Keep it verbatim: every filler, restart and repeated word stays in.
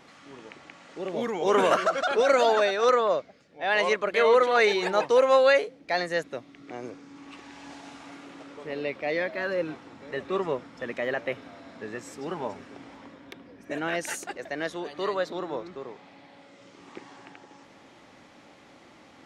Urbo. Urbo. Urbo. Urbo, güey, Urbo. Me van a decir, ¿por qué Urbo y no Turbo, güey? Cálense esto. Se le cayó acá del, del turbo, se le cayó la T. Entonces es Urbo. Este no es, este no es Turbo, es Urbo, es Turbo.